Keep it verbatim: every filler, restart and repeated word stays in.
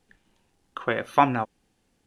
create a thumbnail.